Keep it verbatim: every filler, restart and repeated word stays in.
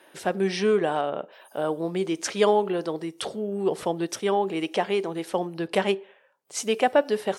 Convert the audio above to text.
Le fameux jeu là, euh, où on met des triangles dans des trous en forme de triangle et des carrés dans des formes de carrés. S'il est capable de faire